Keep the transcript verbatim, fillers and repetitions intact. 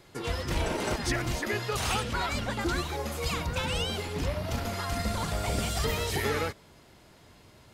ジャッジメントタイム。